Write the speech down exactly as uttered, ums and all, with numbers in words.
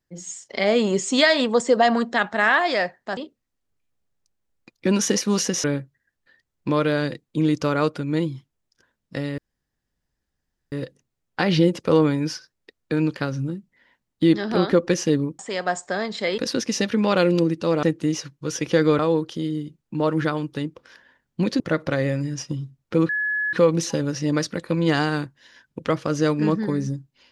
É isso. E aí, você vai muito na praia? Eu não sei se você mora mora em litoral também. A gente, pelo menos, eu no caso, né? E pelo que Aham. eu percebo, Passeia bastante aí? pessoas que sempre moraram no litoral, sente isso, você que agora ou que moram já há um tempo, muito pra praia, né? Assim, pelo que eu observo, assim, é mais pra caminhar ou pra fazer alguma Uhum. coisa.